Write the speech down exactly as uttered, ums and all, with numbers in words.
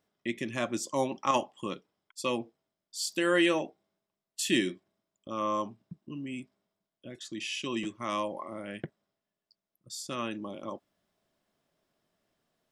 it can have its own output. So stereo two. Um, let me actually show you how I assign my output.